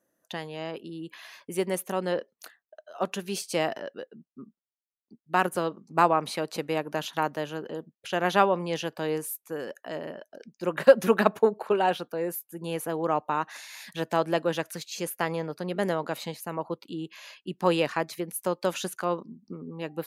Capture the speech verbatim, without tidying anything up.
I z jednej strony oczywiście bardzo bałam się o ciebie, jak dasz radę, że przerażało mnie, że to jest druga, druga półkula, że to jest, nie jest Europa, że ta odległość, jak coś ci się stanie, no to nie będę mogła wsiąść w samochód i, i pojechać, więc to, to wszystko jakby